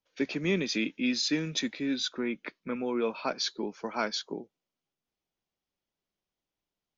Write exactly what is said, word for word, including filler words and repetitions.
The community is zoned to Goose Creek Memorial High School for high school.